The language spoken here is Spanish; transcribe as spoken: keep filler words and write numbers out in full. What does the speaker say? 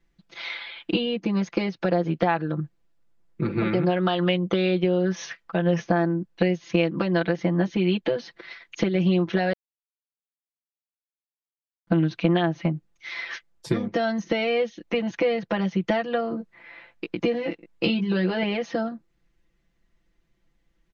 y tienes que desparasitarlo. Porque Ujú. normalmente ellos cuando están recién, bueno, recién naciditos, se les infla con los que nacen. Sí. Entonces tienes que desparasitarlo y, tienes- y luego de eso